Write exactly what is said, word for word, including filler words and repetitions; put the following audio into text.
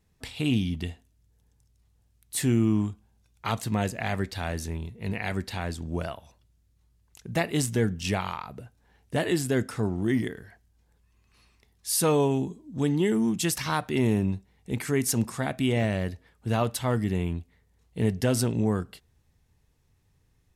paid to optimize advertising and advertise well. That is their job. That is their career. So when you just hop in and create some crappy ad without targeting and it doesn't work,